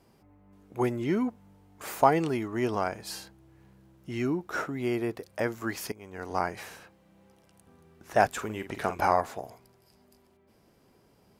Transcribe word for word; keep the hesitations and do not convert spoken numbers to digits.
When you finally realize you created everything in your life, that's when you become powerful.